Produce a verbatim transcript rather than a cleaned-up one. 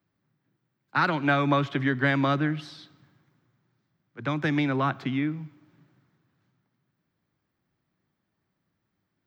I don't know most of your grandmothers, but don't they mean a lot to you?